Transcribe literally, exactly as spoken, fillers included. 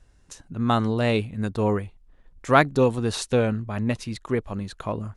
The man lay in the dory, dragged over the stern by Nettie's grip on his collar.